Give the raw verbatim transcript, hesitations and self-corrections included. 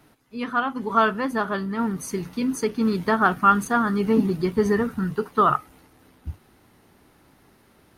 Yeɣra deg uɣerbaz aɣelnaw n tselkimt, sakin yedda ɣer Fransa anida iheyya tazrawt n dduktura.